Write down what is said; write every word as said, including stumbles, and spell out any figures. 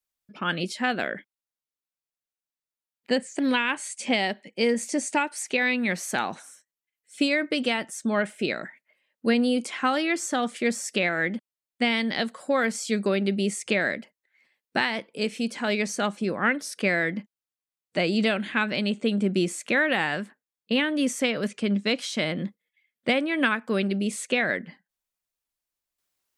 upon each other. The th- last tip is to stop scaring yourself. Fear begets more fear. When you tell yourself you're scared, then of course you're going to be scared. But if you tell yourself you aren't scared, that you don't have anything to be scared of, and you say it with conviction, then you're not going to be scared.